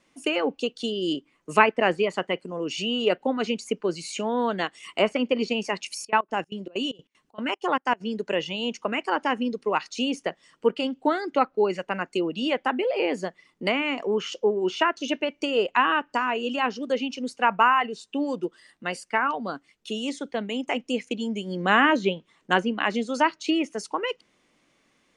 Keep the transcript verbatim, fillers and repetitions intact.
ver o que que vai trazer essa tecnologia, como a gente se posiciona, essa inteligência artificial está vindo aí, como é que ela está vindo para a gente, como é que ela está vindo para o artista, porque enquanto a coisa está na teoria, tá beleza, né? O, o chat G P T, ah, tá, ele ajuda a gente nos trabalhos, tudo, mas calma, que isso também está interferindo em imagem, nas imagens dos artistas, como é que